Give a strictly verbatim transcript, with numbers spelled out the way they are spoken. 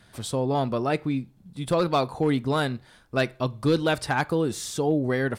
for so long. But like we, you talked about Corey Glenn, like a good left tackle is so rare to